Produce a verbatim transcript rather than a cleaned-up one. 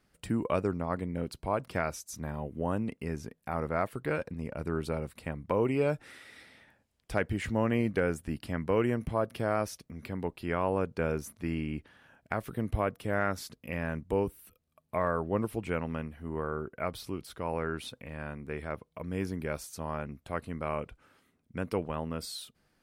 two other Noggin Notes podcasts now. One is out of Africa and the other is out of Cambodia. Tai Pishmoni does the Cambodian podcast and Kembo Kiala does the African podcast, and both are wonderful gentlemen who are absolute scholars, and they have amazing guests on talking about mental wellness,